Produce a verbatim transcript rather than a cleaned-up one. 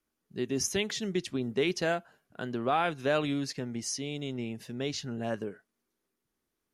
The distinction between data and derived values can be seen in the information ladder.